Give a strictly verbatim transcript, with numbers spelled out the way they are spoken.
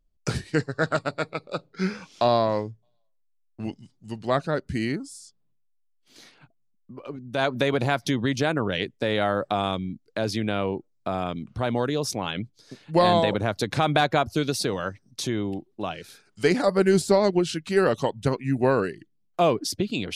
um, the Black Eyed Peas. That they would have to regenerate. They are, um, as you know, um, primordial slime, well, and they would have to come back up through the sewer to life. They have a new song with Shakira called "Don't You Worry." Oh, speaking of